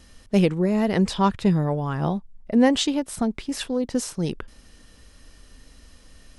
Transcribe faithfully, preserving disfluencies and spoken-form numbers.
They had read and talked to her a while, and then she had sunk peacefully to sleep.